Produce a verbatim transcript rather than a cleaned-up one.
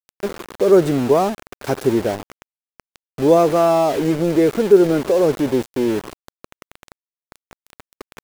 떨어짐과 같으리라. 무화과 익은 게 흔들으면 떨어지듯이